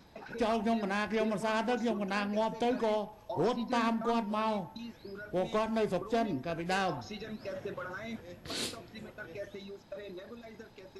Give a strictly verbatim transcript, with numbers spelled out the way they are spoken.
cho trong na kia mà xa đó trong na ngọt tới cô hốt tam con mau của con nơi phục chân cả bị đau